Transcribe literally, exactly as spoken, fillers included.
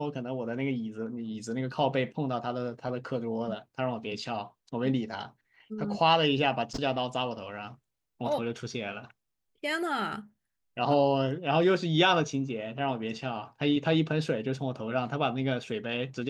我可能我的那个椅子椅子那个靠背碰到他的他的课桌了，他让我别翘，我没理他，他咵的一下把指甲刀扎我头上，我头就出血了。天哪！然后然后又是一样的情节，他让我别翘，他一他一盆水就从我头上，他把那个水杯直接